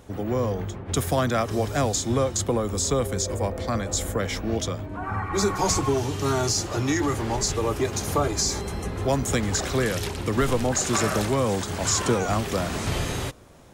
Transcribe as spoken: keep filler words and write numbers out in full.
the world to find out what else lurks below the surface of our planet's fresh water. Is it possible that there's a new river monster that I've yet to face? One thing is clear, the river monsters of the world are still out there.